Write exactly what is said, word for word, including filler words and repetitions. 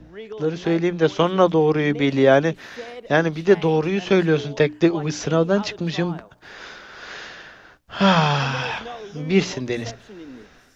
Bunları söyleyeyim de sonra doğruyu bil yani. Yani bir de doğruyu söylüyorsun tek de bu sınavdan çıkmışım. Birsin Deniz.